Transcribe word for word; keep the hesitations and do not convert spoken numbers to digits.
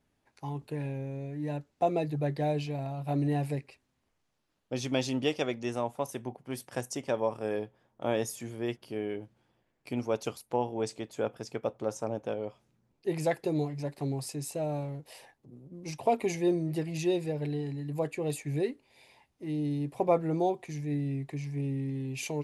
Donc, euh, il y a pas mal de bagages à ramener avec. Mais j'imagine bien qu'avec des enfants, c'est beaucoup plus pratique avoir euh, un S U V que qu'une voiture sport où est-ce que tu as presque pas de place à l'intérieur. Exactement, exactement. C'est ça. euh, Je crois que je vais me diriger vers les, les voitures S U V et probablement que je vais, que je vais changer